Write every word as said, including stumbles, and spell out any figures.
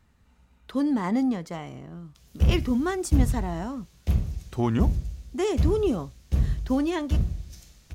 돈 많은 여자예요. 매일 돈 만지며 살아요. 돈이요? 네, 돈이요. 돈이 한 개